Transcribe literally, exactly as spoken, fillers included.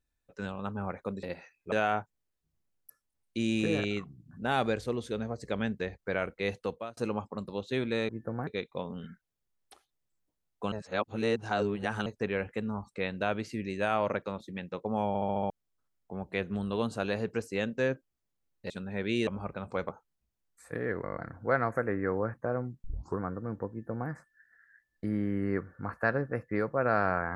tener unas mejores condiciones. Ya, Sí, y nada, ver soluciones básicamente, esperar que esto pase lo más pronto posible, poquito más. que con, con las O L E D, adujas en exteriores que nos queden da visibilidad o reconocimiento como, como que Edmundo González es el presidente, decisiones de vida, lo mejor que nos puede pasar. Sí, bueno. Bueno, Feli, yo voy a estar un- formándome un poquito más y más tarde te escribo para